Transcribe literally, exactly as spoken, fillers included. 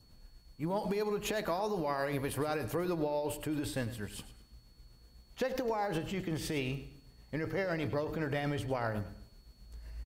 You won't be able to check all the wiring if it's routed through the walls to the sensors. Check the wires that you can see and repair any broken or damaged wiring.